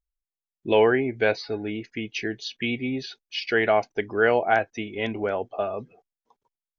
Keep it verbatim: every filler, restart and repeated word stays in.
Lori Vesely featured Speedy's Straight Off the Grill at the Endwell pub.